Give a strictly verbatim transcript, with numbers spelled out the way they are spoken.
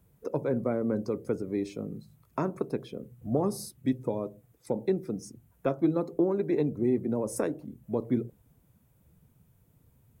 of environmental preservation and protection must be taught from infancy. That will not only be engraved in our psyche, but will